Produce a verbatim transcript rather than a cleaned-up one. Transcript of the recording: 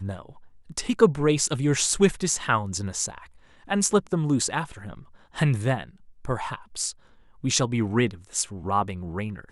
No, take a brace of your swiftest hounds in a sack, and slip them loose after him, and then, perhaps, we shall be rid of this robbing Reynard.